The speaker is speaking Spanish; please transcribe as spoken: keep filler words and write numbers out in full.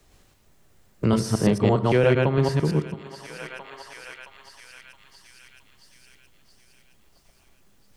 No sé cómo qué hora comencé.